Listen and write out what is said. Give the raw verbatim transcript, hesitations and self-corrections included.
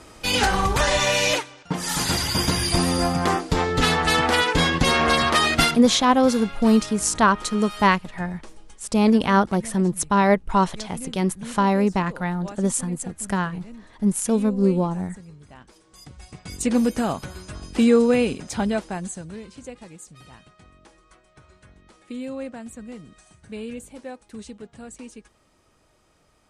In the shadows of the point, he stopped to look back at her, standing out like some inspired prophetess against the fiery background of the sunset sky and silver blue water. 지금부터 브이오에이 저녁 방송을 시작하겠습니다. 브이오에이 방송은 매일 새벽 두 시부터 세 시